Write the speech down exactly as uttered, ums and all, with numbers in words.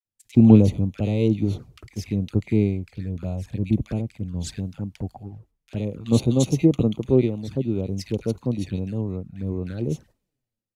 simulación para ellos, porque siento que, que les va a servir para que no sean tampoco, para- no sé, no sé si de pronto podríamos ayudar en ciertas condiciones neuro- neuronales